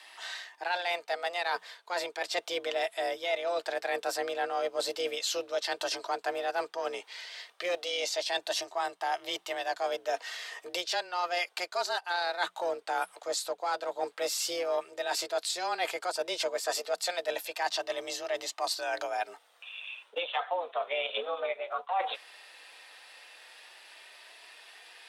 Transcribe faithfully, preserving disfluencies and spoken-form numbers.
rallenta in maniera quasi impercettibile. Eh, ieri oltre trentaseimila nuovi positivi su duecentocinquantamila tamponi, più di seicentocinquanta vittime da covid diciannove. Che cosa eh, racconta questo quadro complessivo della situazione? Che cosa dice questa situazione dell'efficacia delle misure disposte dal governo? Dice appunto che i numeri dei contagi